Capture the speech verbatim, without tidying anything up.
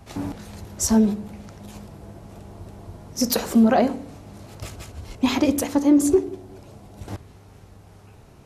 سامي زي الصحف مرأيه يا حدا يتصحفتها مثلا